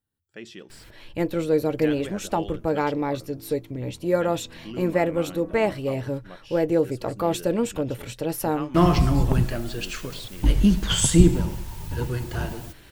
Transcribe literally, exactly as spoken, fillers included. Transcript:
Entre os dois organismos estão por pagar mais de dezoito milhões de euros em verbas do P R R. O edil Vítor Costa não esconde a frustração. Nós não aguentamos este esforço. É impossível aguentar